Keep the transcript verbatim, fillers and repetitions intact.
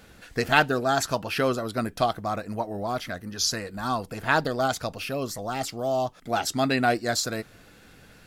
They've had their last couple shows. I was going to talk about it in what we're watching. I can just say it now. They've had their last couple shows. The last Raw, last Monday night, yesterday.